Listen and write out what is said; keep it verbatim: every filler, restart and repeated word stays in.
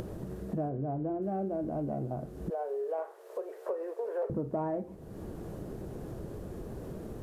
La la la la la la la la la la. Poi, poi, cosa tu fai?